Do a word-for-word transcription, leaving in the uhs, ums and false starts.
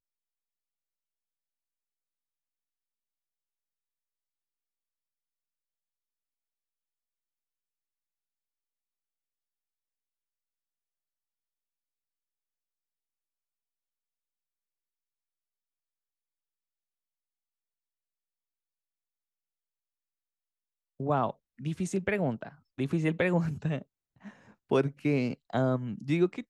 Wow, difícil pregunta, difícil pregunta, porque am, yo digo que